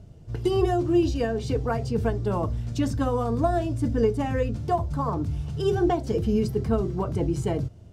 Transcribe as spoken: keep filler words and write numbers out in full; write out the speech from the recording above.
Pinot Grigio shipped right to your front door. Just go online to Pellettieri dot com. Even better if you use the code What Debbie Said.